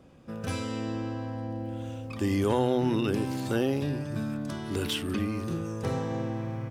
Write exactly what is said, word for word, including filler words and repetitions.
The only thing that's real